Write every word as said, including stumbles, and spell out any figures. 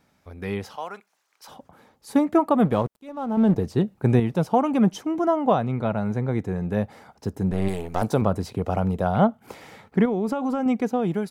내일 서른 서, 수행평가면 몇 개만 하면 되지? 근데 일단 서른 개면 충분한 거 아닌가라는 생각이 드는데 어쨌든 내일 만점 받으시길 바랍니다. 그리고 오사구사님께서 이럴